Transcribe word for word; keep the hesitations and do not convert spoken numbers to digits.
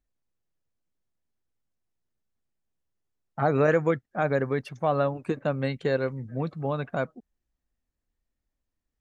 Agora eu vou, agora eu vou te falar um que também que era muito bom naquela época.